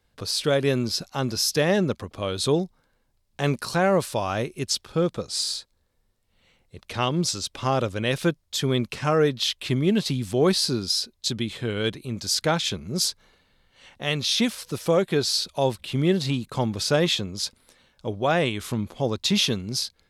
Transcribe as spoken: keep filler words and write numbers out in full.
Australians understand the proposal and clarify its purpose. It comes as part of an effort to encourage community voices to be heard in discussions and shift the focus of community conversations away from politicians